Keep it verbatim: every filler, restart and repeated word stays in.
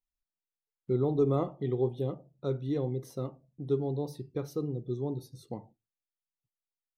Le lendemain, il revient, habillé en médecin, demandant si personne n'a besoin de ses soins.